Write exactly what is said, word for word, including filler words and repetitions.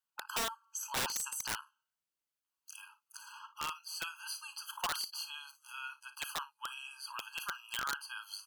a code slash system. Yeah. Um, so this leads, of course, to the, the different ways or the different narratives